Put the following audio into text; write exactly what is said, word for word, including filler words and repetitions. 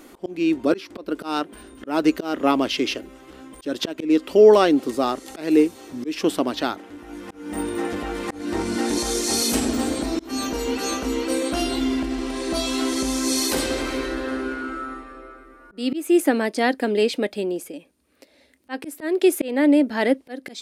होंगी वरिष्ठ पत्रकार राधिका रामाशेषन। चर्चा के लिए थोड़ा इंतजार, पहले विश्व समाचार। बीबीसी समाचार कमलेश मठेनी से। पाकिस्तान की सेना ने भारत पर